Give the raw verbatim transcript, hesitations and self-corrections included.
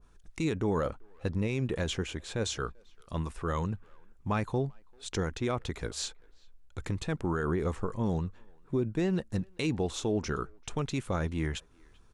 Theodora had named as her successor on the throne Michael Stratioticus, a contemporary of her own who had been an able soldier twenty-five years.